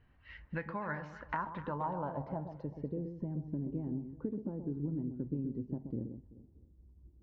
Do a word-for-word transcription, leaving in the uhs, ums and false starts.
The chorus, after Delilah attempts to seduce Samson again, criticizes women for being deceptive.